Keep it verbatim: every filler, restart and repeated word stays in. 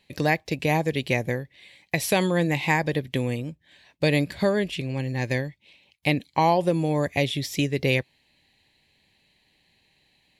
neglect to gather together, as some are in the habit of doing, but encouraging one another, and all the more as you see the day approaching.